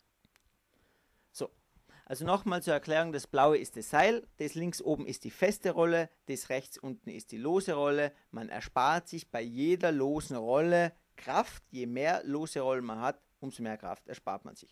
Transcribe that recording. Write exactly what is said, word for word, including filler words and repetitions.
So, also nochmal zur Erklärung, das blaue ist das Seil, das links oben ist die feste Rolle, das rechts unten ist die lose Rolle. Man erspart sich bei jeder losen Rolle Kraft. Je mehr lose Rollen man hat, umso mehr Kraft erspart man sich.